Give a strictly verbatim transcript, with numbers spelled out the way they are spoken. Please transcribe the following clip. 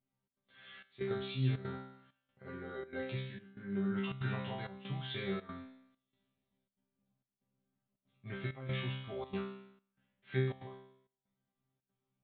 C'est comme si euh, le, la question, le, le truc que j'entendais en dessous, c'est euh, ne fais pas les choses pour rien. Fais pour